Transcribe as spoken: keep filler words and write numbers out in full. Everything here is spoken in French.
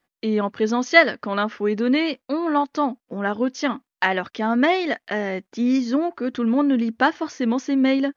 Et en présentiel, quand l'info est donnée, on l'entend, on la retient. Alors qu'un mail, euh, disons que tout le monde ne lit pas forcément ses mails.